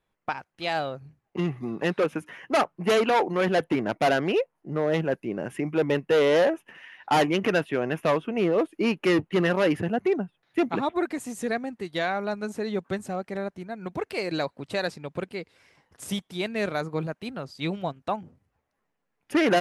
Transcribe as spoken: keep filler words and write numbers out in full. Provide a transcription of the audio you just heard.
pateado. Ujú. Entonces, no, J-Lo no es latina. Para mí, no es latina. Simplemente es alguien que nació en Estados Unidos y que tiene raíces latinas. Simple. Ajá, porque sinceramente, ya hablando en serio, yo pensaba que era latina, no porque la escuchara, sino porque sí tiene rasgos latinos y un montón. Sí, la